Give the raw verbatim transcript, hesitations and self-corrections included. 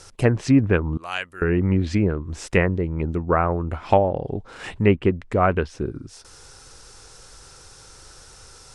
can see them, library, museum, standing in the round hall, naked goddesses.